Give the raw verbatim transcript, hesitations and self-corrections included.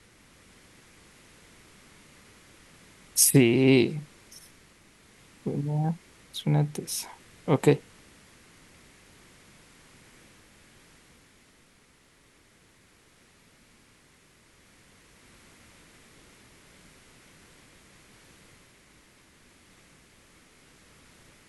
Sí, una- es una tesa. Ok.